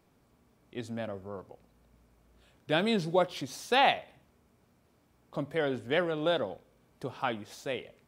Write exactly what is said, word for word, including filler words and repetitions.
is metaverbal. That means what you say compares very little to how you say it.